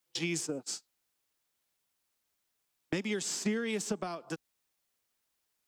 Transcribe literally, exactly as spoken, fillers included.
Jesus. Maybe you're serious about